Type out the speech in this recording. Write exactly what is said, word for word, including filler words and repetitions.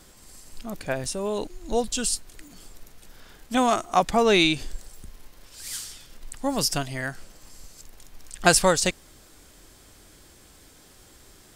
Okay, so we'll, we'll just... You know what, I'll probably... We're almost done here. As far as taking...